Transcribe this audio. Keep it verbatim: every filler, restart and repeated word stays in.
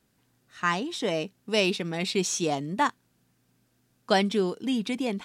海水为什么是咸的？关注荔枝电台。